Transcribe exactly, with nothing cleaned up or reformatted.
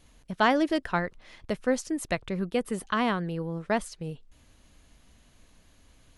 If I leave the cart, the first inspector who gets his eye on me will arrest me.